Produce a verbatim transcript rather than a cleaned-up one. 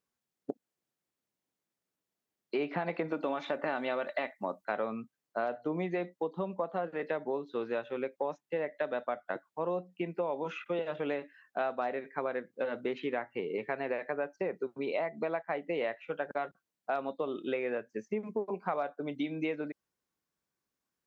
এইখানে কিন্তু তোমার সাথে আমি আবার একমত। কারণ আহ, তুমি যে প্রথম কথা যেটা বলছো যে আসলে কষ্টের একটা ব্যাপারটা, খরচ কিন্তু অবশ্যই আসলে আহ, বাইরের খাবারের আহ, বেশি রাখে। এখানে দেখা যাচ্ছে তুমি এক বেলা খাইতে একশো টাকার আহ, মতো লেগে যাচ্ছে। সিম্পল খাবার, তুমি ডিম দিয়ে যদি